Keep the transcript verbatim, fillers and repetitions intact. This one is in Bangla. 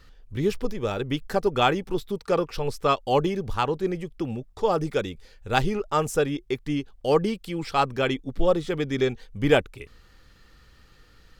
বৃহস্পতিবার বিখ্যাত গাড়ি প্রস্তুতকারক সংস্থা অডির ভারতে নিযুক্ত মুখ্য আধিকারিক রাহিল আনসারি একটি অডি কিউ সাত গাড়ি উপহার হিসেবে দিলেন বিরাটকে